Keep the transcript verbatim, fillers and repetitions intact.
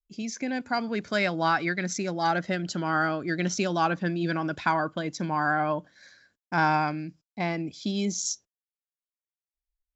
he's going to probably play a lot. You're going to see a lot of him tomorrow. You're going to see a lot of him even on the power play tomorrow. Um, and he's